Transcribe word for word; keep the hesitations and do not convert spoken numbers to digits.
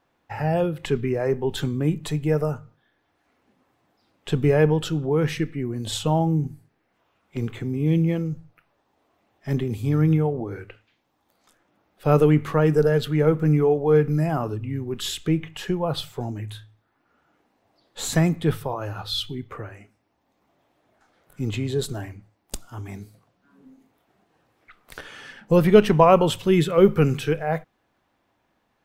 have to be able to meet together, to be able to worship you in song, in communion, and in hearing your word. Father, we pray that as we open your word now, that you would speak to us from it. Sanctify us, we pray. In Jesus' name, amen. Well, if you've got your Bibles, please open to Acts